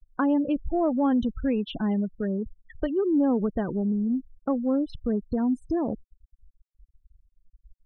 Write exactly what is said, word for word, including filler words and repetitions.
I am a poor one to preach, I am afraid, but you know what that will mean, a worse breakdown still.